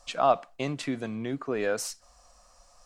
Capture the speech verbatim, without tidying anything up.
up into the nucleus